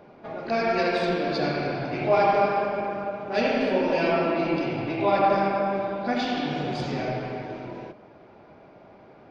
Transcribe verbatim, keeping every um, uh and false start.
Kati ya chuma changa likwata na uniform ya mulindi likwata kashi kufusia